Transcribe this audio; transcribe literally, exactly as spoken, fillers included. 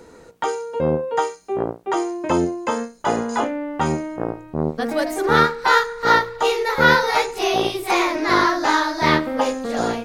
Let's put some ha ha ha in the holidays and la la laugh with joy.